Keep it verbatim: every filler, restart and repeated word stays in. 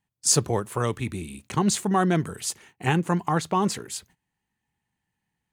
Support for O P B comes from our members and from our sponsors.